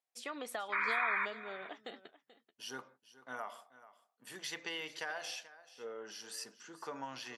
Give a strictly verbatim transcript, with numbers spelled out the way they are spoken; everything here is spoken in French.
mais ça revient au même... Euh... Je, je, alors, vu que j'ai payé cash, euh, je sais plus comment j'ai